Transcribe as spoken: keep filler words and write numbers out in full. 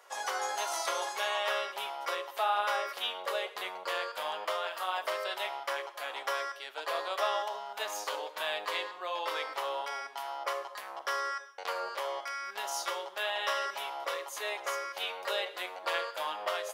This old man, he played five. He played knick-knack on my hive. With a knick-knack, paddywhack, give a dog a bone. This old man came rolling home. This old man, he played six. He played knick-knack on my